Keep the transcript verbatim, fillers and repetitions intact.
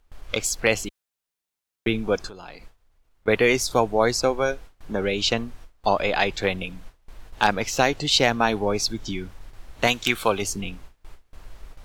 expressing, bring word to life. Whether it's for voiceover, narration, or A I training, I'm excited to share my voice with you. Thank you for listening.